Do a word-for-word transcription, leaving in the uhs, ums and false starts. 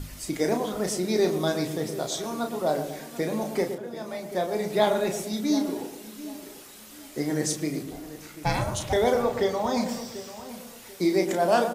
Si queremos recibir en manifestación natural, tenemos que previamente haber ya recibido en el Espíritu. Tenemos que ver lo que no es y declarar